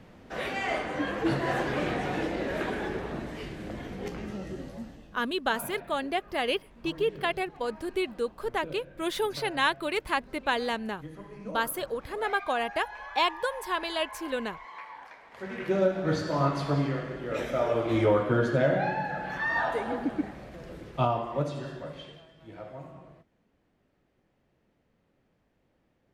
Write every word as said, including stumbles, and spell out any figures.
আমি বাসের কন্ডাক্টরের টিকিট কাটার পদ্ধতির দক্ষতাকে প্রশংসা না করে থাকতে পারলাম না। বাসে ওঠানামা করাটা একদম ঝামেলার ছিল না। Um, what's your question?